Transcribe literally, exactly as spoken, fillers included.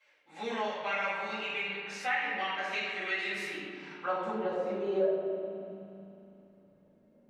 Vuro para vous even exciting one the state of emergency. From to the severe